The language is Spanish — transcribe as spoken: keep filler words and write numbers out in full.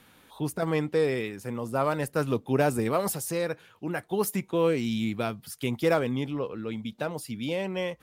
justamente se nos daban estas locuras de vamos a hacer un acústico y va, pues, quien quiera venir lo, lo invitamos y viene,